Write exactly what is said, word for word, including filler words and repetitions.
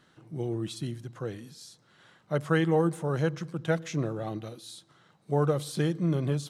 will receive the praise. I pray, Lord, for a hedge of protection around us. Ward off Satan and his